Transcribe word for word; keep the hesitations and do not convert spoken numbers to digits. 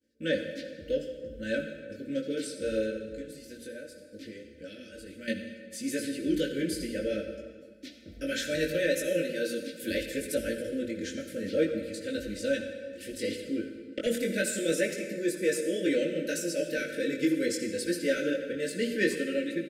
Naja, doch, naja, wir gucken mal kurz. Äh, günstigste zuerst? Okay, ja, also ich meine, sie ist jetzt nicht ultra günstig, aber, aber schweineteuer jetzt auch nicht. Also vielleicht trifft es auch einfach nur den Geschmack von den Leuten nicht. Das kann natürlich sein. Ich finde sie echt cool. Auf dem Platz Nummer sechs liegt die U S P S Orion und das ist auch der aktuelle Giveaway-Skin. Das wisst ihr alle. Wenn ihr es nicht wisst oder noch nicht